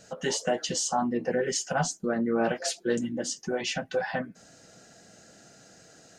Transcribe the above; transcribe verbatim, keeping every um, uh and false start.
noticed that you sounded really stressed when you were explaining the situation to him.